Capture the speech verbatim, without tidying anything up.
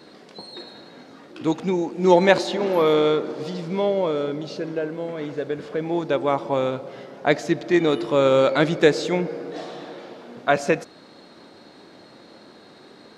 Donc nous, nous remercions euh, vivement euh, Michel Lallemand et Isabelle Frémaux d'avoir euh, accepté notre euh, invitation à cette